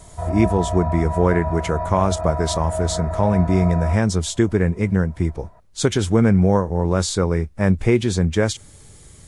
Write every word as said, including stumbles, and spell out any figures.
Evils would be avoided which are caused by this office and calling being in the hands of stupid and ignorant people, such as women more or less silly, and pages and jest